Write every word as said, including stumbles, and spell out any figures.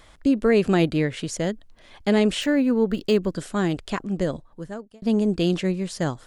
"Be brave, my dear," she said, "and I'm sure you will be able to find Cap'n Bill without getting in danger yourself."